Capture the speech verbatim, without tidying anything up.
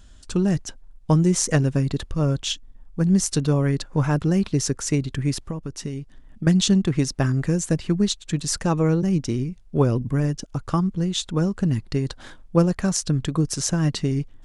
to let on this elevated perch, when Mister Dorrit, who had lately succeeded to his property, mentioned to his bankers that he wished to discover a lady, well-bred, accomplished, well-connected, well accustomed to good society,